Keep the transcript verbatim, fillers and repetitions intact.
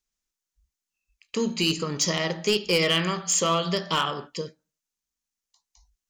Tutti i concerti erano sold out.